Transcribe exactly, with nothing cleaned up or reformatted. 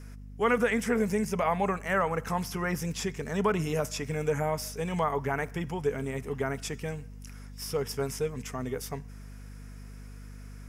One of the interesting things about our modern era when it comes to raising chicken, anybody here has chicken in their house? Any of my organic people, they only eat organic chicken? It's so expensive, I'm trying to get some.